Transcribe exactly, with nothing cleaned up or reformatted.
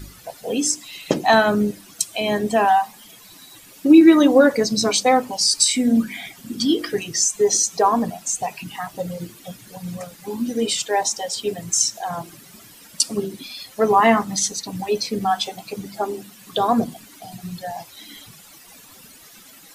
the police. Um, and uh, we really work as massage therapists to decrease this dominance that can happen in, in, when we're really stressed as humans. Um, we rely on this system way too much, and it can become dominant. And uh,